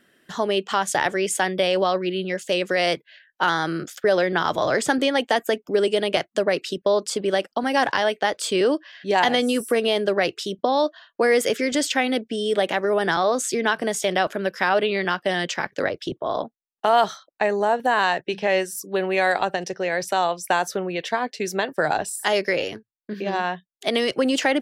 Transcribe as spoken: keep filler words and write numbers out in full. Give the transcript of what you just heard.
homemade pasta every Sunday while reading your favorite um, thriller novel or something like that's like really going to get the right people to be like, oh my God, I like that too. Yeah. And then you bring in the right people. Whereas if you're just trying to be like everyone else, you're not going to stand out from the crowd and you're not going to attract the right people. Oh, I love that, because when we are authentically ourselves, that's when we attract who's meant for us. I agree. Mm-hmm. Yeah. And when you try to